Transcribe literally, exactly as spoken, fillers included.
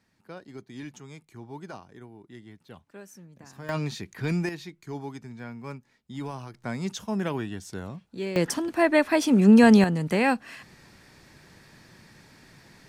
그러니까 이것도 일종의 교복이다 이러고 얘기했죠. 그렇습니다. 서양식, 근대식 교복이 등장한 건 이화학당이 처음이라고 얘기했어요. 예, 천팔백팔십육 년이었는데요.